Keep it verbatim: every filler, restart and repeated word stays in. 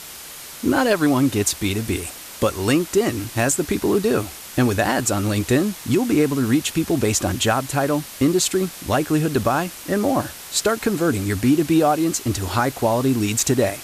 Not everyone gets B two B, but LinkedIn has the people who do. And with ads on LinkedIn, you'll be able to reach people based on job title, industry, likelihood to buy, and more. Start converting your B two B audience into high-quality leads today